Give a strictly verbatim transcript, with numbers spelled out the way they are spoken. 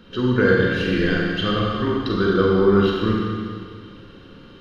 Cultura e regia sono frutto del lavoro esclusivo